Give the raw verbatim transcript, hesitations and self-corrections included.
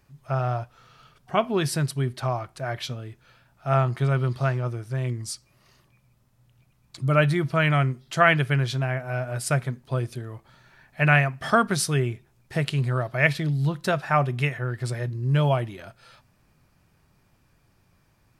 uh, probably since we've talked, actually, because um, I've been playing other things. But I do plan on trying to finish an, a, a second playthrough, and I am purposely picking her up. I actually looked up how to get her because I had no idea.